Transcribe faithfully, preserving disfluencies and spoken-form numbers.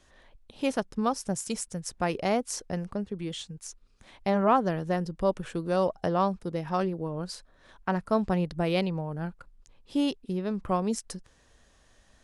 His utmost assistance by ads and contributions, and rather than the Pope should go along to the holy wars, unaccompanied by any monarch, he even promised